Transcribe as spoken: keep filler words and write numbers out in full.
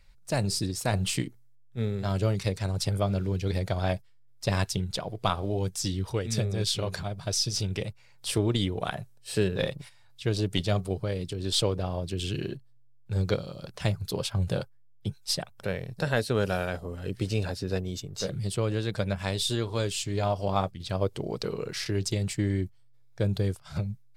暂时散去，嗯，然后终于可以看到前方的路，就可以赶快加紧脚步，把握机会，趁这时候赶快把事情给处理完，是对，就是比较不会就是受到就是那个太阳左上的影响，对，但还是会来来回回，毕竟还是在逆行期，对，没错，就是可能还是会需要花比较多的时间去跟对方